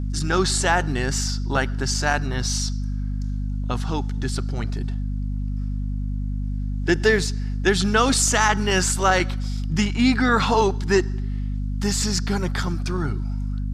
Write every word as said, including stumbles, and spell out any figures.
There's no sadness like the sadness of hope disappointed. That there's there's no sadness like the eager hope that this is going to come through.